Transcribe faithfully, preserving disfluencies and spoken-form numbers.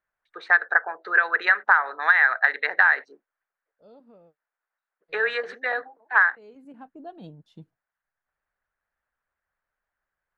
puxado para a cultura oriental, não é? A liberdade? Uhum. Eu ia te perguntar. Fez e rapidamente.